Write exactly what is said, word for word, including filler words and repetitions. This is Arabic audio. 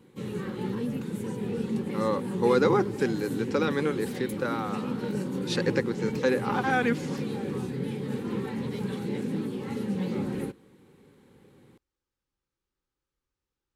اه هو دوت اللي طلع منه الإفيه بتاع شقتك بتتحرق، عارف.